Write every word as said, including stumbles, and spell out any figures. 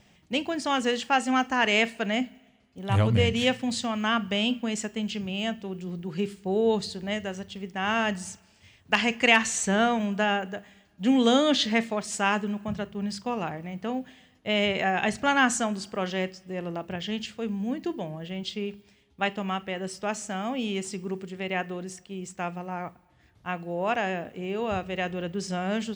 nem condição, às vezes, de fazer uma tarefa, né? E lá Realmente. Poderia funcionar bem com esse atendimento do, do reforço, né? Das atividades, da recreação, da, da, de um lanche reforçado no contraturno escolar, né? Então, é, a, a explanação dos projetos dela lá para a gente foi muito bom. A gente vai tomar pé da situação e esse grupo de vereadores que estava lá agora, eu, a vereadora dos Anjos,